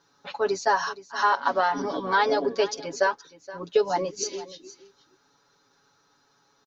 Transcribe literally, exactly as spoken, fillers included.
kuko rizaha abantu umwanya wo gutekereza mu buryo buhanitse